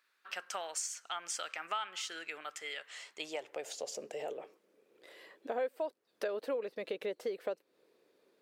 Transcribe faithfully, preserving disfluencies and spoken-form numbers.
Qatars ansökan vann tjugohundratio. Det hjälper ju förstås inte heller. Det har ju fått otroligt mycket kritik för att